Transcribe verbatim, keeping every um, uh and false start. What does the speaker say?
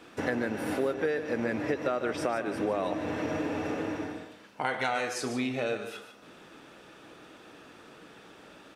and then flip it and then hit the other side as well. All right guys, so we have